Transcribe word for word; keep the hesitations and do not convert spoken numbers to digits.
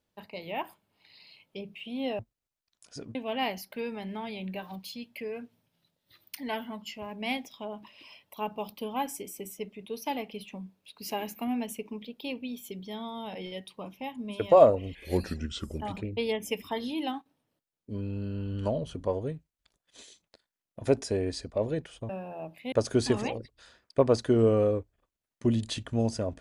qu'ailleurs. Et puis, euh, et voilà, est-ce que maintenant il y a une garantie que l'argent que tu vas mettre euh, te rapportera? C'est c'est- c'est plutôt ça la question. Parce que ça reste quand même assez compliqué. Oui, c'est bien, euh, il y a tout à faire, mais C'est euh, pas. Pourquoi tu dis que c'est c'est un compliqué? pays assez fragile, hein. Hmm, non, c'est pas vrai. En fait, c'est c'est pas vrai tout ça. Euh, après, Parce que c'est ah ouais? fra- c'est pas parce que euh, politiquement c'est un